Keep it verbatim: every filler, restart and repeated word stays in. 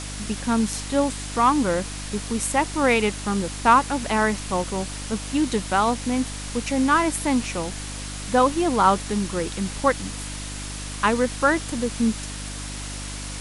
becomes still stronger if we separate it from the thought of Aristotle a few developments which are not essential, though he allowed them great importance. I refer to the